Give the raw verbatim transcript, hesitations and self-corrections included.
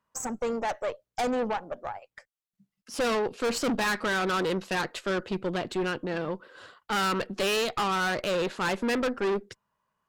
something that like anyone would like. So for some background on IMFACT for people that do not know, um, they are a five-member group